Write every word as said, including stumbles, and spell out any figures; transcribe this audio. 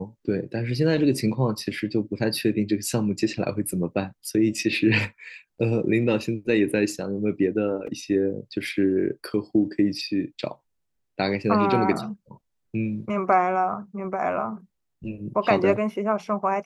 对，但是现在这个情况其实就不太确定这个项目接下来会怎么办，所以其实，呃，领导现在也在想有没有别的一些就是客户可以去找，大概现在是这么个情嗯况。嗯明白了，明白了。嗯，我感觉好的，跟学校生活还